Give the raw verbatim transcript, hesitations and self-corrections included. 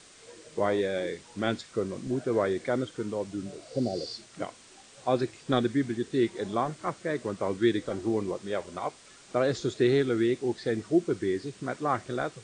waar je mensen kunt ontmoeten, waar je kennis kunt opdoen, van alles. Ja. Als ik naar de bibliotheek in Landgraaf kijk, want daar weet ik dan gewoon wat meer vanaf, daar is dus de hele week ook zijn groepen bezig met laaggeletterd.